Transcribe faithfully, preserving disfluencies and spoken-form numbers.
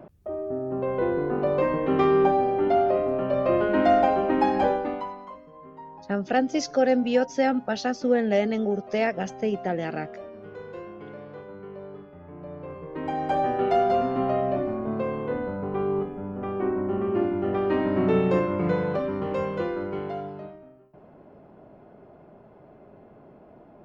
San Frantziskoren bihotzean pasa zuen lehenengo urtea gazte italiarrak.